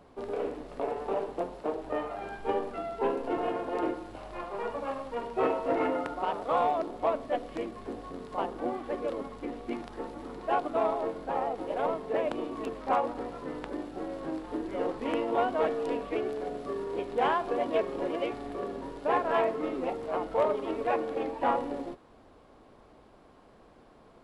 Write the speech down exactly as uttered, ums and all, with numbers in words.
Патрон, подожди, послушай русский стих, давно собирался и мечтал. Любил он очень жить, сейчас же нет язык, заранее о подвигах кричал.